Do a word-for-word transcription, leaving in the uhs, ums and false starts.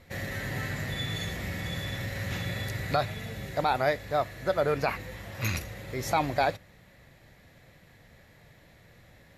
Đây các bạn thấy không? Rất là đơn giản. Thì xong một cái